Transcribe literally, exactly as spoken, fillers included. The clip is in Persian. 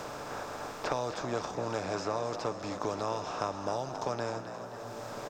تا توی خون هزار تا بیگناه حمام کنه